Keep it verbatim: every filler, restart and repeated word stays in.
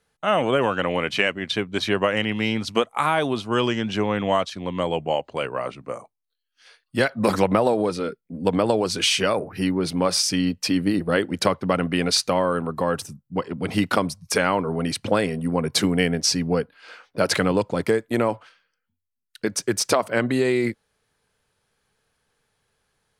Oh, well, they weren't going to win a championship this year by any means, but I was really enjoying watching LaMelo Ball play, Raja Bell. Yeah, look, LaMelo was a LaMelo was a show. He was must-see T V, right? We talked about him being a star in regards to what, when he comes to town or when he's playing, you want to tune in and see what that's going to look like. It, you know, it's it's tough. N B A